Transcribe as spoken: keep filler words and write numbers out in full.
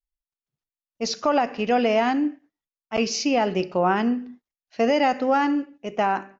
Eskola kirolean, aisialdikoan, federatuan eta